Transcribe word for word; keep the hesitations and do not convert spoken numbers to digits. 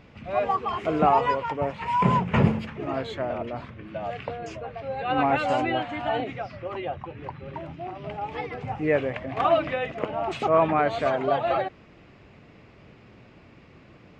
अल्लाह अकबर, माशाअल्लाह माशाअल्लाह। ये देखें, ओ माशाअल्लाह।